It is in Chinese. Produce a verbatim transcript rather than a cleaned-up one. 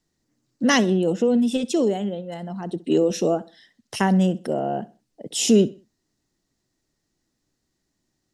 那也有时候那些救援人员的话，就比如说他那个去